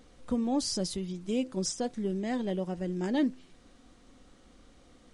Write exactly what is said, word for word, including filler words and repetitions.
commence à se vider, constate le maire, la Laura Valmanen.